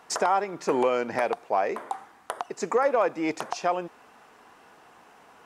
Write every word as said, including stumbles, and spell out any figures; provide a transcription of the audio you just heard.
Starting to learn how to play, it's a great idea to challenge